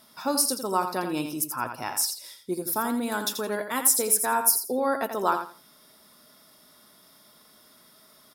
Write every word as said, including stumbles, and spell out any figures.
host of the Locked On Yankees podcast. You can find me on Twitter at Stay Scotts or at the Locked